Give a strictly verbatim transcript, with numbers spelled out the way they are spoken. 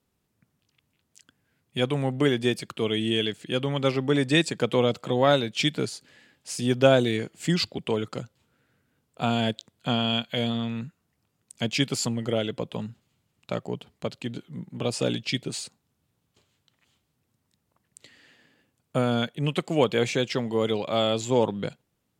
Я думаю, были дети, которые ели. Я думаю, даже были дети, которые открывали Cheetos, съедали фишку только, а, а, а, а Cheetos'ом играли потом. Так вот, подкид... бросали Cheetos. А, ну так вот, я вообще о чем говорил? О Зорбе.